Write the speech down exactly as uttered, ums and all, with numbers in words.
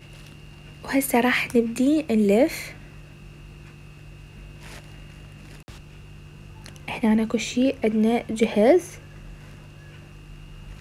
وهسه راح نبدي نلف. هنا كل شي عندنا جهز.